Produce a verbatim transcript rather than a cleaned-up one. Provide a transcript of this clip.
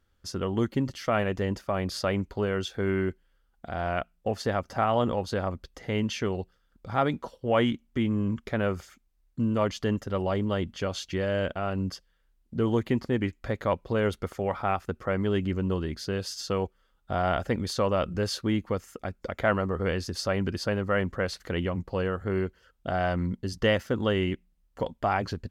So they're looking to try and identify and sign players who uh, obviously have talent, obviously have a potential, but haven't quite been kind of nudged into the limelight just yet. And they're looking to maybe pick up players before half the Premier League even though they exist. So uh, I think we saw that this week with, I, I can't remember who it is they signed, but they signed a very impressive kind of young player who um, is definitely got bags of